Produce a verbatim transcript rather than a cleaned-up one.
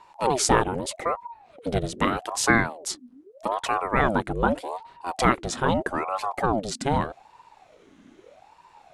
and he sat on his crib and did his back and sides. Then he turned around like a monkey, and tacked his hindquarters and combed his tail.